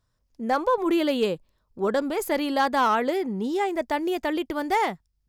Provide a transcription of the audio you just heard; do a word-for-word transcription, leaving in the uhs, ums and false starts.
நம்ப முடியலையே, உடம்பே சரியில்லாத ஆளு நீயா இந்த தண்ணிய தள்ளிட்டு வந்த?